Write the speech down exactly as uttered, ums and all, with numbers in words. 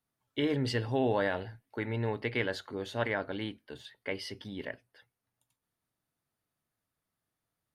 Eelmisel hooajal, kui minu tegelaskuju sarjaga liitus, käis see kiirelt.